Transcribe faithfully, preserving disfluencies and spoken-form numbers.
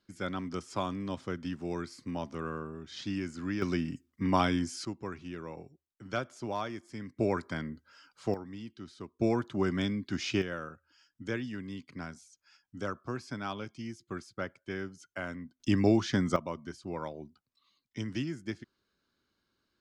And I'm the son of a divorced mother. She is really my superhero. That's why it's important for me to support women to share their uniqueness, their personalities, perspectives, and emotions about this world. In these difficult